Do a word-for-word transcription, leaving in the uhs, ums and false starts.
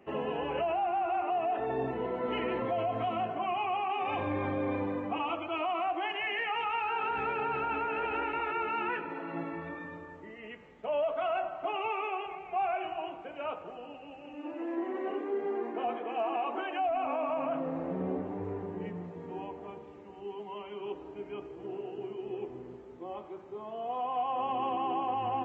Когда